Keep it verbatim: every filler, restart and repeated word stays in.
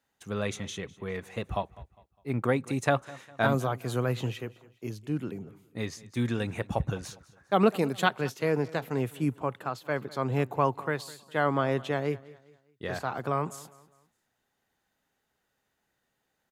relationship with hip hop in great detail. Um, Sounds like his relationship is doodling them. Is doodling hip hoppers. I'm looking at the track list here, and there's definitely a few podcast favourites on here. Quell Chris, Jeremiah J. Yeah. Just at a glance.